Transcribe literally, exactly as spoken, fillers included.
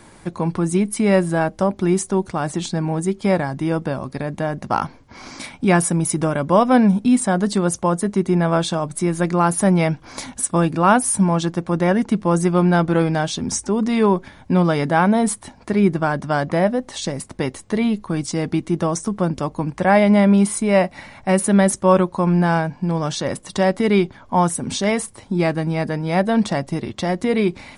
kompozicije za top listu klasične muzike Radio Beograda dva. Ja sam Isidora Bovan i sada ću vas podsjetiti na vaše opcije za glasanje. Svoj glas možete podeliti pozivom na broj u našem studiju nula jedanaest tri dva dva devet šest pet tri koji će biti dostupan tokom trajanja emisije, es em es porukom na nula šest četiri osam šest jedan jedan jedan četiri četiri